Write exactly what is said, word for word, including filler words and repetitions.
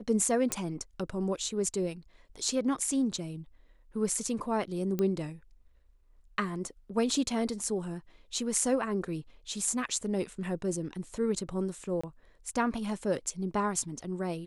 had been so intent upon what she was doing that she had not seen Jane, who was sitting quietly in the window. And, when she turned and saw her, she was so angry she snatched the note from her bosom and threw it upon the floor, stamping her foot in embarrassment and rage.